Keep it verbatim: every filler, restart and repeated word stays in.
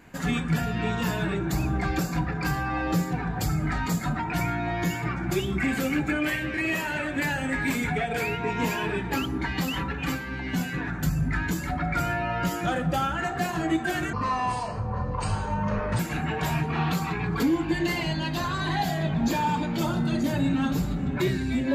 टूटने लगा है चाहतों का झरना।